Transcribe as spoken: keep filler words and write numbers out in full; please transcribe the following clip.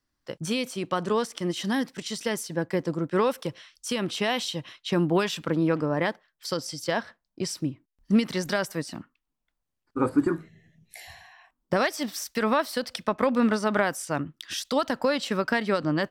Дети и подростки начинают причислять себя к этой группировке тем чаще, чем больше про нее говорят в соцсетях и СМИ. Дмитрий, здравствуйте. Здравствуйте. Давайте сперва все-таки попробуем разобраться, что такое ЧВК Рёднан.